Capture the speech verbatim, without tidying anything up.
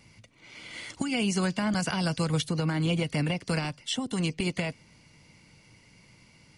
Hunyai Zoltán, az Állatorvostudományi Egyetem rektorát, Sótonyi Péter